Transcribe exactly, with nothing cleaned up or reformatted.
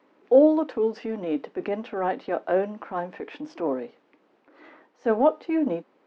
all the tools you need to begin to write your own crime fiction story. So what do you need?